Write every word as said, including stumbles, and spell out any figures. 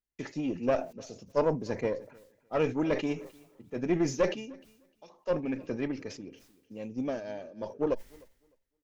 كتير، لا بس تتدرب بذكاء. عارف بيقول لك ايه؟ التدريب الذكي اكتر من التدريب الكثير. يعني دي م- مقولة